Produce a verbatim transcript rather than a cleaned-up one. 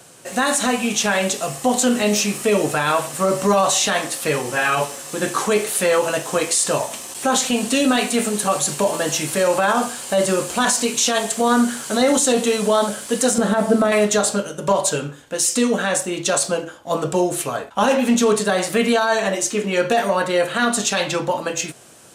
That's how you change a bottom entry fill valve for a brass shanked fill valve with a quick fill and a quick stop. Flush King do make different types of bottom entry fill valve. They do a plastic shanked one, and they also do one that doesn't have the main adjustment at the bottom but still has the adjustment on the ball float. I hope you've enjoyed today's video and it's given you a better idea of how to change your bottom entry